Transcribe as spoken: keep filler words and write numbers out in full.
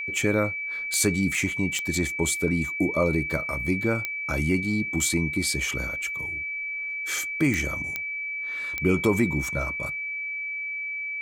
večera sedí všichni čtyři v postelích u Alrika a Viga a jedí pusinky se šlehačkou. V pyžamu. Byl to Vigův nápad.